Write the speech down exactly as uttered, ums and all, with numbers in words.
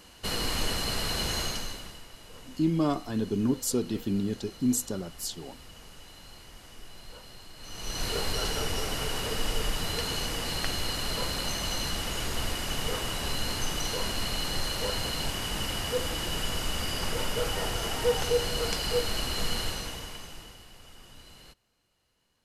Immer eine benutzerdefinierte Installation.